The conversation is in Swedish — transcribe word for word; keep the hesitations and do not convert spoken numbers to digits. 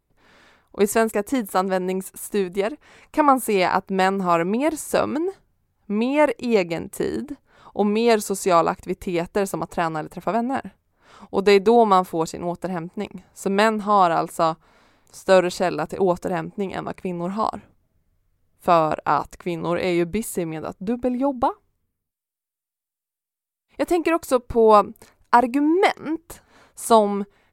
Och i svenska tidsanvändningsstudier kan man se att män har mer sömn, mer egen tid och mer sociala aktiviteter som att träna eller träffa vänner. Och det är då man får sin återhämtning. Så män har alltså större källa till återhämtning än vad kvinnor har. För att kvinnor är ju busy med att dubbeljobba. Jag tänker också på argument som